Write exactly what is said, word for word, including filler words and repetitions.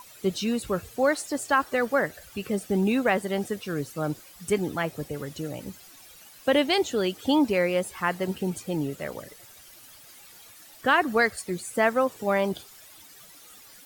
The Jews were forced to stop their work because the new residents of Jerusalem didn't like what they were doing. But eventually, King Darius had them continue their work. God works through several foreign